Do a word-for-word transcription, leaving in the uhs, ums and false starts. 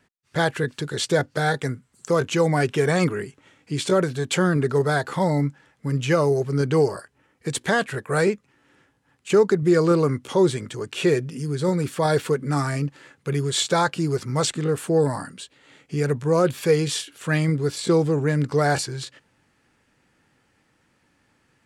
Patrick took a step back and thought Joe might get angry. He started to turn to go back home when Joe opened the door. "It's Patrick, right?" Joe could be a little imposing to a kid. He was only five foot nine, but he was stocky with muscular forearms. He had a broad face framed with silver-rimmed glasses.